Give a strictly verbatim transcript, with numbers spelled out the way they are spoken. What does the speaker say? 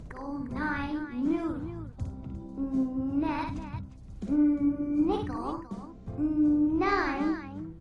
nine, noodle, net, nickel, nine.